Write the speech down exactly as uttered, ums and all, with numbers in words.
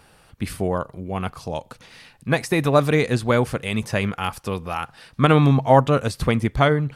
before one o'clock. Next day delivery as well for any time after that. Minimum order is twenty pounds.